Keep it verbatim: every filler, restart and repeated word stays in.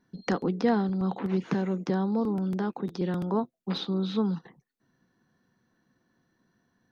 uhita ujyanwa ku bitaro bya Murunda kugira ngo usuzumwe